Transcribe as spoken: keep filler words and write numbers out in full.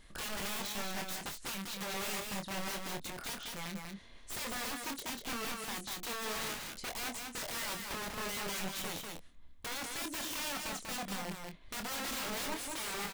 combination which the French Galatians were able to caution, so the message after message to, to ask the aid for the Commander-in-Chief. They received the hail of his brother, the brother of Winslow,